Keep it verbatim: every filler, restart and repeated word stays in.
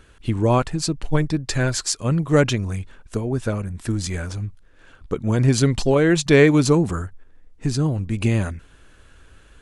He wrought his appointed tasks ungrudgingly, though without enthusiasm. But when his employer's day was over, his own began.